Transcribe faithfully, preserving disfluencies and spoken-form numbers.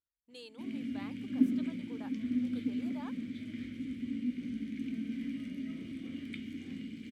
నేను మీ బ్యాంక్ కస్టమర్ని కూడా. మీకు తెలియదా?